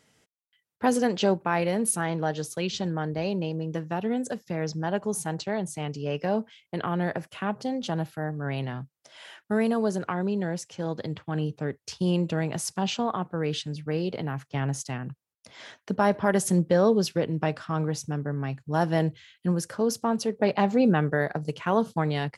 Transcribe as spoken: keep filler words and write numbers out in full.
President Joe Biden signed legislation Monday naming the Veterans Affairs Medical Center in San Diego in honor of Captain Jennifer Moreno. Moreno was an Army nurse killed in twenty thirteen during a special operations raid in Afghanistan. The bipartisan bill was written by Congressmember Mike Levin and was co-sponsored by every member of the California